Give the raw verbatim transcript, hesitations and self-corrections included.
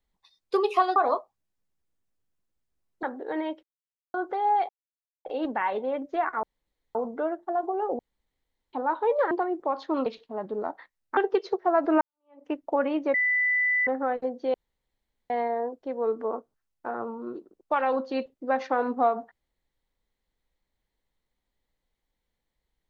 তুমি খেলা করো? মানে বলতে এই বাইরের যে আউটডোর খেলাগুলো খেলা হয় না, তো আমি পছন্দের খেলাধুলা আর কিছু খেলাধুলা আর কি করি, যে মনে হয় যে কি বলবো করা উচিত বা সম্ভব।